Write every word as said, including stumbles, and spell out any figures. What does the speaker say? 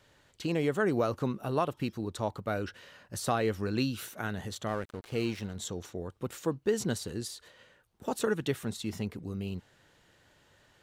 Tina, you're very welcome. A lot of people will talk about a sigh of relief and a historic occasion and so forth. But for businesses, what sort of a difference do you think it will mean?